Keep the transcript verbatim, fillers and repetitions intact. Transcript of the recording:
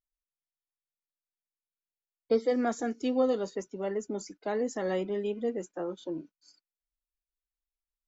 Es el más antiguo de los festivales musicales al aire libre de Estados Unidos.